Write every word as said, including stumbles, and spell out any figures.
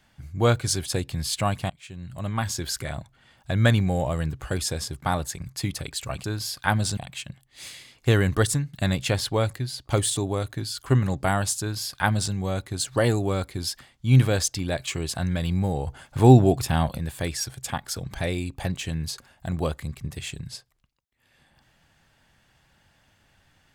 Workers have taken strike action on a massive scale, and many more are in the process of balloting to take strikers. Amazon action. Here in Britain, N H S workers, postal workers, criminal barristers, Amazon workers, rail workers, university lecturers and many more have all walked out in the face of attacks on pay, pensions and working conditions.